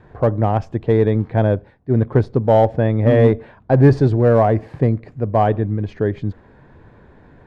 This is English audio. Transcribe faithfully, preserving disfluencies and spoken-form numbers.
prognosticating, kind of doing the crystal ball thing. Hey, mm-hmm. uh, this is where I think the Biden administration's